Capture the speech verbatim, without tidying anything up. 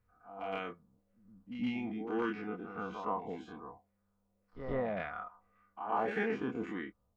uh, being the origin of the term Stockholm Syndrome. Yeah. I finished it this week.